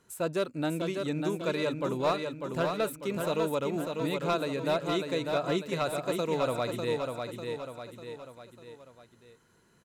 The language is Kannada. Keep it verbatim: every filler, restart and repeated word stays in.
ಸಜರ್ ನಂಗ್ಲಿ ಎಂದೂ ಕರೆಯಲ್ಪಡುವ ಥಡ್ಲಸ್ಕಿನ್ ಸರೋವರವು ಮೇಘಾಲಯದ ಏಕೈಕ ಐತಿಹಾಸಿಕ ಸರೋವರವಾಗಿದೆ.